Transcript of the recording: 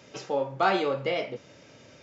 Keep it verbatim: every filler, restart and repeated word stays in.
It's for buy your dad.